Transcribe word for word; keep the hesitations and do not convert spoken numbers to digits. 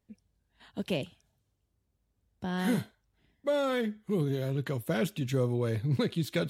Okay. Bye. Bye. Oh, yeah, look how fast you drove away. Like he's got